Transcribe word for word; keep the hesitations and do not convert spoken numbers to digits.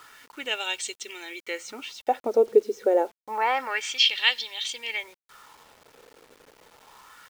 Beaucoup d'avoir accepté mon invitation. Je suis super contente que tu sois là. Ouais, moi aussi, je suis ravie. Merci Mélanie.